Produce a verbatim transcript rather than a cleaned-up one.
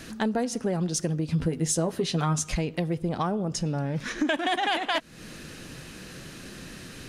And basically, I'm just going to be completely selfish and ask Kate everything I want to know.